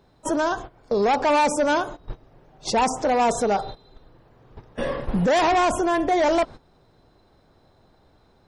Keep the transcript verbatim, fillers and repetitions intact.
లోకవాసన, శాస్త్రవాసన. దేహవాసన అంటే ఎల్ల